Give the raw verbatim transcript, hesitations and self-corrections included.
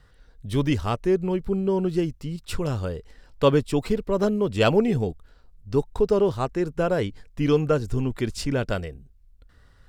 যদি হাতের নৈপুণ্য অনুযায়ী তীর ছোঁড়া হয়, তবে চোখের প্রাধান্য যেমনই হোক, দক্ষতর হাতের দ্বারাই তীরন্দাজ ধনুকের ছিলা টানেন।